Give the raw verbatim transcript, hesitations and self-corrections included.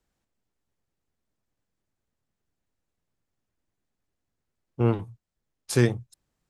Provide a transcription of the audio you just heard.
Mm, sí.